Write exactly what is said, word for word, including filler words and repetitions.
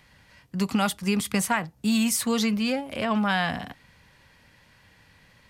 do que nós podíamos pensar. E isso hoje em dia é uma...